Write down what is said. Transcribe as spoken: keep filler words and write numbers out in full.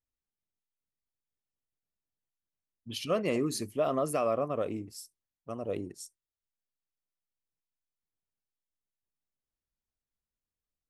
مش رانيا يوسف، لا انا قصدي على رنا رئيس. رنا رئيس.